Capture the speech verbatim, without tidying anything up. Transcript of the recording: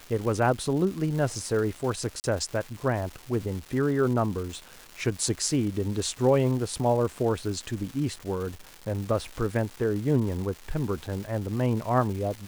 It was absolutely necessary for success that Grant, with inferior numbers, should succeed in destroying the smaller forces to the eastward, and thus prevent their union with Pemberton and the main army at